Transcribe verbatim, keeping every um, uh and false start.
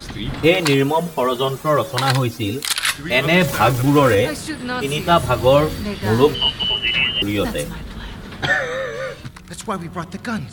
এই নিৰ্মম ষড়যন্ত্ৰ ৰচনা হৈছিল এনে ভাগবোৰৰে তিনিটা ভাগৰ মূৰক জৰিয়তে। That's why we brought the guns.